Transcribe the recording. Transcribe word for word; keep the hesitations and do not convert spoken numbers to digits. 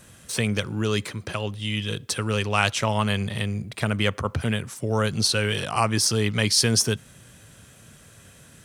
thing that really compelled you to to really latch on and, and kind of be a proponent for it. And so it obviously makes sense that